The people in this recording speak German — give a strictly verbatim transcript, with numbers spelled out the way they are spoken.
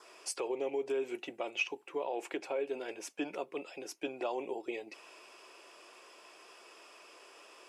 Im Stoner-Modell wird die Bandstruktur aufgeteilt in eine Spin-Up- und eine Spin-Down-Orientierung.